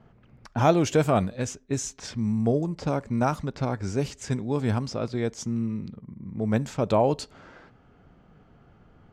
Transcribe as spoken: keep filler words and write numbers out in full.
Hallo Stefan, es ist Montagnachmittag, sechzehn Uhr. Wir haben es also jetzt einen Moment verdaut.